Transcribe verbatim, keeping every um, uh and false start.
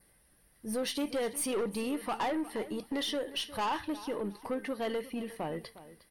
So steht der C O D vor allem für ethnische, sprachliche und kulturelle Vielfalt.